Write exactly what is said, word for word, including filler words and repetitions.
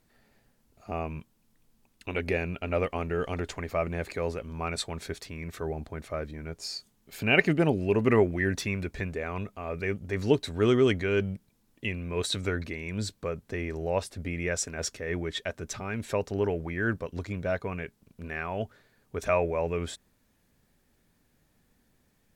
Um, and again, another under, under twenty-five and a half kills at minus one fifteen for one point five units. Fnatic have been a little bit of a weird team to pin down. Uh, they, they've looked really, really good in most of their games, but they lost to B D S and S K, which at the time felt a little weird, but looking back on it now with how well those